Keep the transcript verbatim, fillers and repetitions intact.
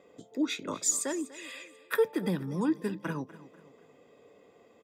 pușilor săi cât de mult îl preocupă.